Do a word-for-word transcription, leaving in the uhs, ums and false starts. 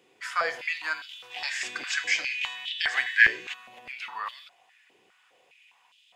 five million of consumption every day in the world.